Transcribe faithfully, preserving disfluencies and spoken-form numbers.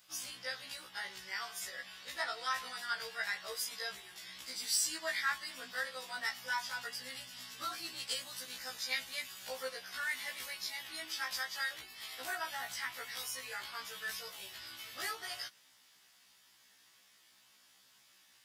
O C W announcer. We've got a lot going on over at O C W. Did you see what happened when Vertigo won that flash opportunity? Will he be able to become champion over the current heavyweight champion, Cha-Cha Charlie? And what about that attack from Hell City on Controversial Incorporated? Will they